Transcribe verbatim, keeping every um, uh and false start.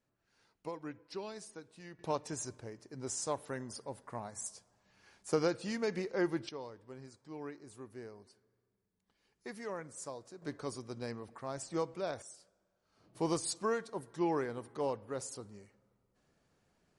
but rejoice that you participate in the sufferings of Christ, so that you may be overjoyed when his glory is revealed. If you are insulted because of the name of Christ, you are blessed, for the Spirit of glory and of God rests on you.